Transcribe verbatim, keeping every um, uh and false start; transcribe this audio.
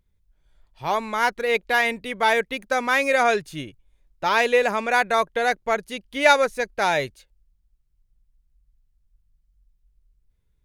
हम मात्र एकटा एंटीबायोटिक तँ माँगि रहल छी! ताहिलेल हमरा डाक्टरक पर्चीक की आवश्यकता अछि?